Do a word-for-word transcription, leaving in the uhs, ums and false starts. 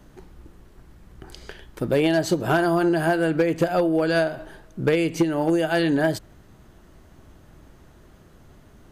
فبين سبحانه أن هذا البيت أول بيت وضع للناس